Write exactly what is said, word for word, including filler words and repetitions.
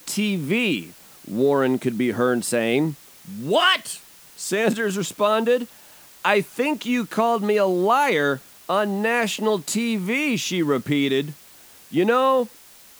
T V, Warren could be heard saying. What? Sanders responded. I think you called me a liar on national T V, she repeated. You know,